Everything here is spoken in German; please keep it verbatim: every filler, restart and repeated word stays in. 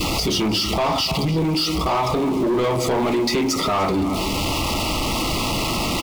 zwischen Sprachstilen, Sprachen oder Formalitätsgraden.